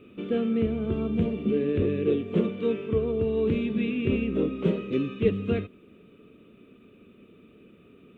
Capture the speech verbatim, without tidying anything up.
Dame a morder el fruto prohibido, empieza